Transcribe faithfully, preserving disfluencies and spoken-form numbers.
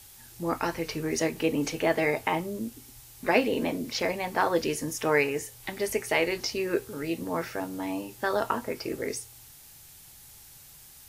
more author tubers are getting together and writing and sharing anthologies and stories. I'm just excited to read more from my fellow author tubers.